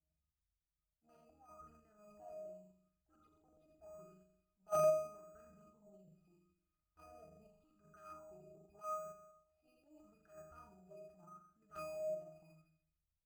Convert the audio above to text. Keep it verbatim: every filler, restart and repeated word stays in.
ਮੈਨੂੰ ਆਪਣੇ ਨਵੇਂ ਘਰ ਲਈ ਕੁਝ ਉੱਚ ਪਦਵੀ ਬਾਰੇ ਮੰਗਣ ਦੀ ਉਮੀਦ ਸੀ। ਪਰ ਨਜ਼ਦੀਕੀ ਦੁਕਾਨ ਤੇ ਉਪਲਬਧ ਸੀਵਰੇਜ ਵਿਕਲਪਾਂ ਨੂੰ ਵੇਖਣਾ ਨਿਰਾਸ਼ਾਜਨਕ ਹੈ।